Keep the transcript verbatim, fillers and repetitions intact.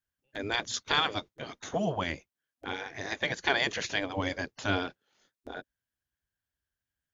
And that's kind of a, a cool way. Uh, and I think it's kind of interesting in the way that uh, uh,